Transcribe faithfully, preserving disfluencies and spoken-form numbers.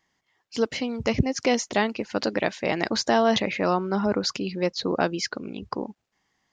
Zlepšení technické stránky fotografie neustále řešilo mnoho ruských vědců a výzkumníků.